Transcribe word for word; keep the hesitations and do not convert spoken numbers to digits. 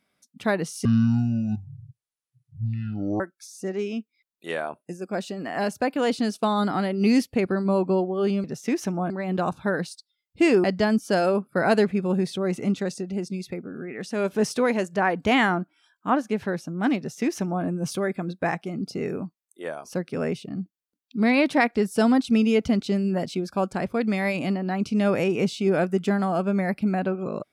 try to sue New York City? Yeah. Is the question. Uh, speculation has fallen on a newspaper mogul, William, to sue someone, Randolph Hearst, who had done so for other people whose stories interested his newspaper reader. So if a story has died down, I'll just give her some money to sue someone and the story comes back into yeah. circulation. Mary attracted so much media attention that she was called Typhoid Mary in a nineteen oh eight issue of the Journal of American Medical